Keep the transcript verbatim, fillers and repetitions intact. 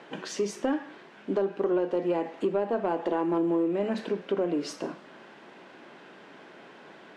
marxista del proletariat i va debatre amb el moviment estructuralista.